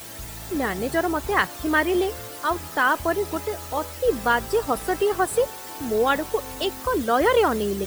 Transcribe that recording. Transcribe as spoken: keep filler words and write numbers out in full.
Manager मते आखि मारिले आउ तापरे गोटे अति बाजे हसटी हसी मो आड़ को एक लय रे अनेइले।